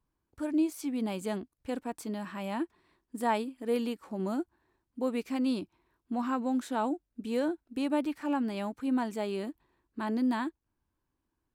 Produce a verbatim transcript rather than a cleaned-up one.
फोरनि सिबिनायजों फेरफाथिनो हाया, जाय रेलिक हमो, बबेखानि महावंशआव बियो बेबादि खालामनायाव फैमाल जायो, मानोना